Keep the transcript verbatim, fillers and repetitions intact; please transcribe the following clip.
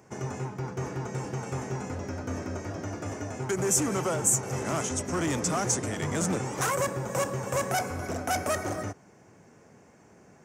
In this universe. Gosh, it's pretty intoxicating, isn't it?